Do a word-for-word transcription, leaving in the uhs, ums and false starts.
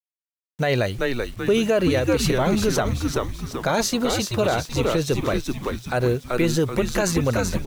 नायलाय बै गारिया बेसेबां गोजाम गासिबो सिटफोरा जिफ्लेजोब्बाय आरो बे जोबोद गाज्रि मोनामदों